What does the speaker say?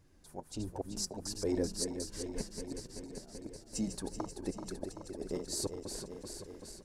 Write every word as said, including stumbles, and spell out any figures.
fourteen forty-six beta T to update